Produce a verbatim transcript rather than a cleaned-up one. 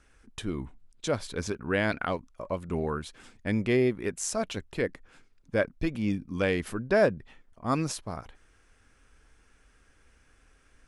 too, just as it ran out of doors, and gave it such a kick that Piggy lay for dead on the spot.